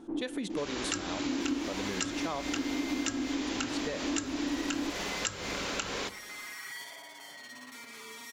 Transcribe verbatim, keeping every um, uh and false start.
Jeffrey's body was found by the nearest chart. He's dead.